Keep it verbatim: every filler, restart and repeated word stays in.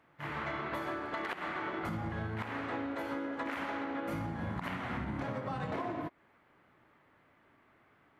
Everybody move.